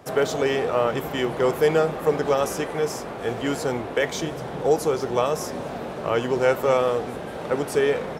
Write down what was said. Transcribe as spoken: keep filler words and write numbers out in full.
Especially uh, if you go thinner from the glass thickness and use a backsheet also as a glass, uh, you will have, uh, I would say,